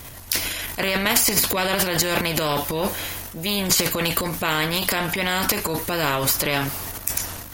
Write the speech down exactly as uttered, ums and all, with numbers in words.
Riammesso in squadra tre giorni dopo, vince con i compagni campionato e Coppa d'Austria.